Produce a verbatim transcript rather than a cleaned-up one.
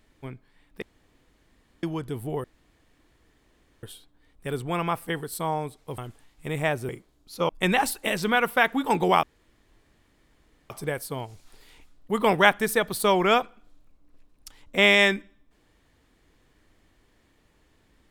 when they would divorce. That is one of my favorite songs of time, and it has a so. And that's, as a matter of fact, we're gonna go out to that song. We're gonna wrap this episode up, and